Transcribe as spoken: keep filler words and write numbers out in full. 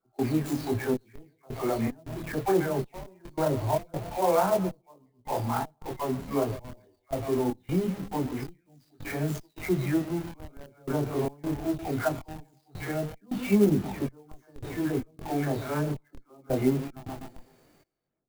o vídeo puxou o controlamento e depois é o código de duas rodas colado no código informático, o código de duas rodas faturou vinte vírgula vinte e um por cento, seguido do eletrônico com quatorze por cento, e o químico, que deu uma certeza com o mecânico, ficando ali